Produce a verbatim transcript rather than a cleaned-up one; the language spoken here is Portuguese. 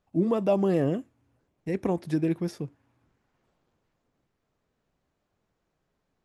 Uma da manhã, e aí pronto, o dia dele começou.